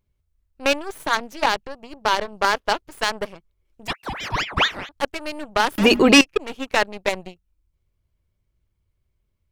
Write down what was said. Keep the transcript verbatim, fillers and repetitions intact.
ਮੈਨੂੰ ਸਾਂਝੇ ਆਟੋ ਦੀ ਬਾਰੰਬਾਰਤਾ ਪਸੰਦ ਹੈ ਅਤੇ ਮੈਨੂੰ ਬੱਸ ਦੀ ਉਡੀਕ ਨਹੀਂ ਕਰਨੀ ਪੈਂਦੀ।